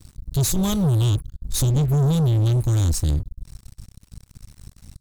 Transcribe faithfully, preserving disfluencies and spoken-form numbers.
কিছুমান মলত ছবি গৃহ নিৰ্মাণ কৰা আছে।